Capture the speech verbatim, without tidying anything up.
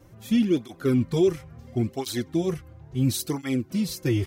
filho do cantor, compositor, instrumentista e